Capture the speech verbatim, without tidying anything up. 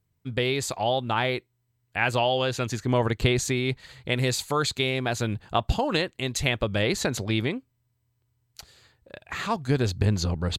base all night, as always, since he's come over to K C in his first game as an opponent in Tampa Bay since leaving. How good has Ben Zobrist